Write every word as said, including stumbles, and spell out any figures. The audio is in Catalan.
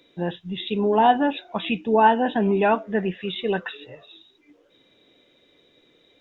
dissimulades o situades en lloc de difícil accés.